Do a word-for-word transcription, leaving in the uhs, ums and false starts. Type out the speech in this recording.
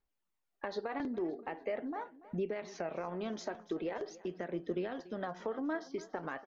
Es varen dur a terme diverses reunions sectorials i territorials d'una forma sistemàtica.